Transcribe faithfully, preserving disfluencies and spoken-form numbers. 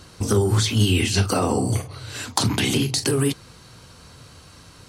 Those years ago, complete the